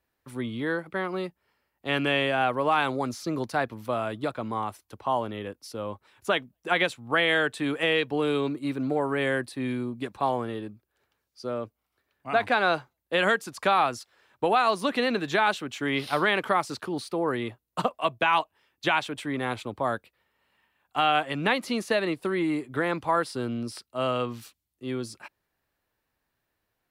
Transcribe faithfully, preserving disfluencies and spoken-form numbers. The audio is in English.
every year, apparently. And they uh, rely on one single type of uh, yucca moth to pollinate it. So it's like, I guess, rare to A, bloom, even more rare to get pollinated. So wow. that kind of, it hurts its cause. But while I was looking into the Joshua Tree, I ran across this cool story about Joshua Tree National Park. Uh, in nineteen seventy-three, Graham Parsons of, he was...